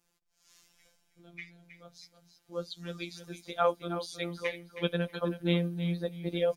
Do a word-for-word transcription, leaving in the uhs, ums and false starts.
Was released as the album's single with an accompanying music video.